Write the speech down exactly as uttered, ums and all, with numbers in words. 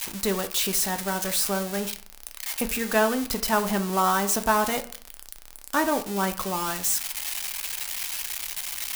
"Do it," she said rather slowly. "If you're going to tell him lies about it, I don't like lies."